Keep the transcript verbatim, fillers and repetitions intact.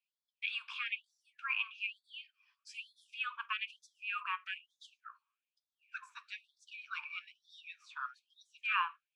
that you can incorporate into you so you feel the benefits of yoga and that you. What's the difference? Do you like in the E's terms? Yeah.